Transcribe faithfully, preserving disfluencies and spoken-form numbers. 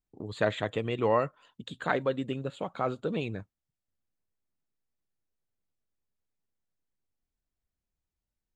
você achar que é melhor e que caiba ali dentro da sua casa também, né?